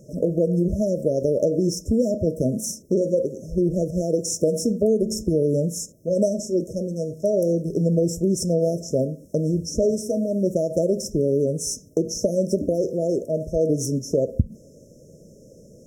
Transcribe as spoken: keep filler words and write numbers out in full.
when you have, rather, at least two applicants who have, who have had extensive board experience, one actually coming in third in the most recent election, and you chose someone without that experience, it shines a bright light on partisanship.